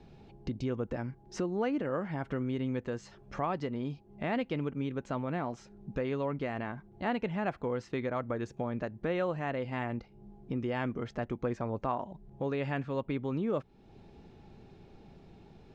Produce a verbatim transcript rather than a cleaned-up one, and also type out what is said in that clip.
to deal with them. So later, after meeting with his progeny, Anakin would meet with someone else, Bail Organa. Anakin had of course figured out by this point that Bail had a hand in the ambush that took place on Lothal. Only a handful of people knew of